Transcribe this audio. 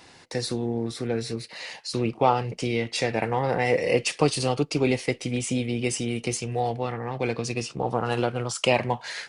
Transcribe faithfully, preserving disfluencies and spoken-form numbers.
su, sulle- su- sui guanti, eccetera, no? E, e c- poi ci sono tutti quegli effetti visivi che si, che si muovono, no? Quelle cose che si muovono nello, nello schermo.